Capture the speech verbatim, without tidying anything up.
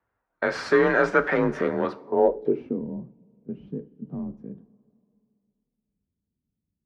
As soon as the painting was brought to shore, the ship departed.